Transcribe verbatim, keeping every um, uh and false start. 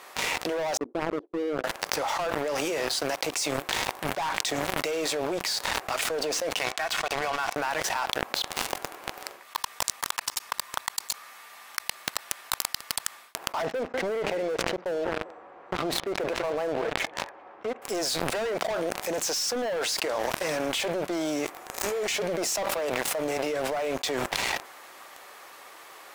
And you realize that that is where the heart really is, and that takes you back to days or weeks of further thinking. That's where the real mathematics happens. I think communicating with people who speak a different language, it is very important, and it's a similar skill, and shouldn't be shouldn't be separated from the idea of writing to